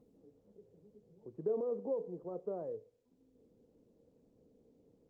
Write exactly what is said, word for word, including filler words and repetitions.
У тебя мозгов не хватает.